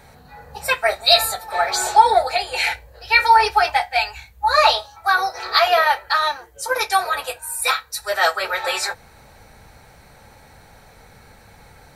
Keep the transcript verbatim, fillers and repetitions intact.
Except for this, of course. Oh, hey, be careful where you point that thing. Why? Well, I, uh, um, sort of don't want to get zapped with a wayward laser.